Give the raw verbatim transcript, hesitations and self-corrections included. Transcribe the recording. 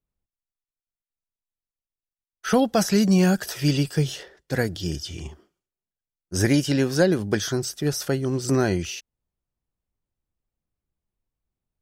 Шел последний акт великой трагедии. Зрители в зале в большинстве своем знающие.